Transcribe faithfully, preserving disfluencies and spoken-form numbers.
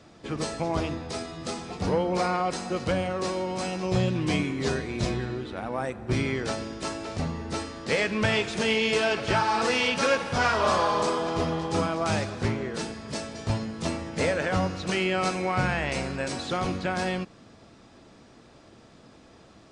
To the point, roll out the barrel and lend me your ears. I like beer. It makes me a jolly good fellow. I like beer. It helps me unwind and sometimes